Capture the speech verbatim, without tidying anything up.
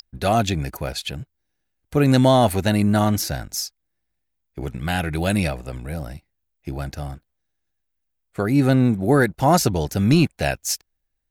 dodging the question, putting them off with any nonsense. It wouldn't matter to any of them, really, he went on. For even were it possible to meet that st-